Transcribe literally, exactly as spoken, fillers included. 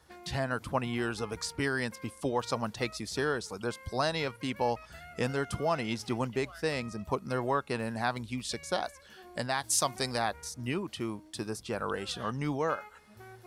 ten or twenty years of experience before someone takes you seriously. There's plenty of people in their twenties doing big things and putting their work in and having huge success. And that's something that's new to, to this generation, or newer.